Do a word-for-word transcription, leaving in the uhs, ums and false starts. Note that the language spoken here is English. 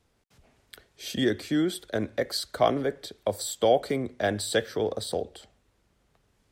She accused an ex-convict of stalking and sexual assault.